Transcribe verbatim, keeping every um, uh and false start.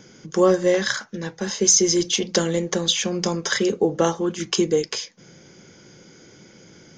Boisvert n'a pas fait ses études dans l'intention d'entrer au barreau du Québec.